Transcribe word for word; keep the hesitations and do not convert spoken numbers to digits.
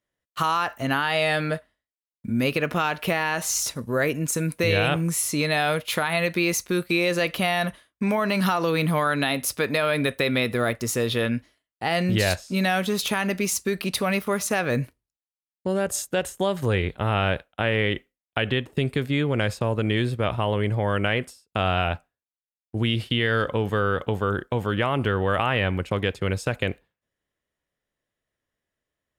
hot and I am making a podcast, writing some things, yeah. you know, trying to be as spooky as I can, mourning Halloween Horror Nights, but knowing that they made the right decision. And, yes. you know, just trying to be spooky twenty-four seven. Well, that's that's lovely. Uh, I I did think of you when I saw the news about Halloween Horror Nights. Uh, we here over over over yonder where I am, which I'll get to in a second.